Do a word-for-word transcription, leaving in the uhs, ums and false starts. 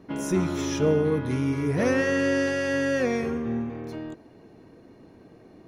sich schon die Hände.